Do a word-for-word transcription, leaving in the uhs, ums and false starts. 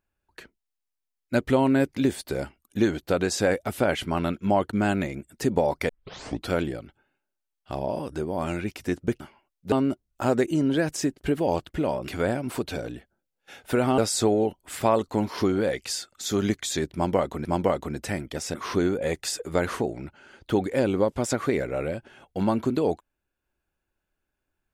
När planet lyfte lutade sig affärsmannen Mark Manning tillbaka i fåtöljen. Ja, det var en riktigt be... Han hade inrett sitt privatplan kväm fåtölj. För han så Falcon sju X, så lyxigt man bara kunde, man bara kunde tänka sig. sju X-version tog elva passagerare och man kunde också